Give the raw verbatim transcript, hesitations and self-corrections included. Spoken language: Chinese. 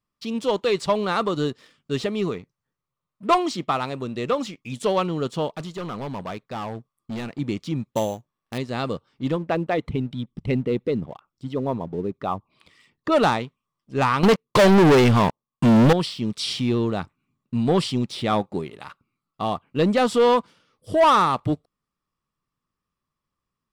星座对冲啊，无就就什么货，拢是别人的问题，拢是宇宙万物的错。啊，这种人我嘛袂教，你看伊袂进步，你知影无？伊拢等待天地天地变化，这种我嘛无要教。过来，人咧讲话吼，唔好伤超啦，唔好伤超过啦。哦，人家说话不